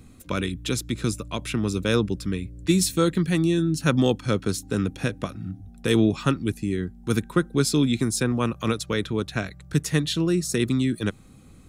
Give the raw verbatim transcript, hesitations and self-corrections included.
buddy just because the option was available to me. These fur companions have more purpose than the pet button. They will hunt with you. With a quick whistle, you can send one on its way to attack, potentially saving you in a